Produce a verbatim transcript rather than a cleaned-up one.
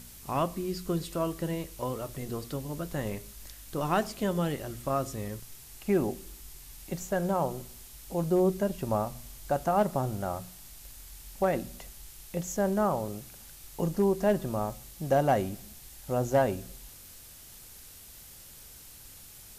आप भी इसको इंस्टॉल करें और अपने दोस्तों को बताएं। तो आज के हमारे अल्फाज हैं Q, it's a noun, Urdu तर्जुमा कतार बांधना। क्वेल्ट, इट्स अ नाउन, उर्दू तर्जुमा दलाई, रज़ाई।